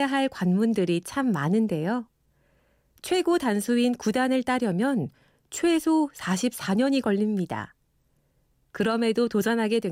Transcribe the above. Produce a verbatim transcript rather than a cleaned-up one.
할 관문들이 참 많은데요. 최고 단수인 구단을 따려면 최소 사십사 년이 걸립니다. 그럼에도 도전하게 된